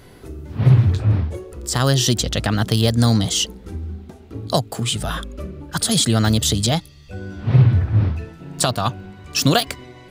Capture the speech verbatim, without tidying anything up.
Całe życie czekam na tę jedną mysz. O kuźwa. A co jeśli ona nie przyjdzie? Co to? Sznurek?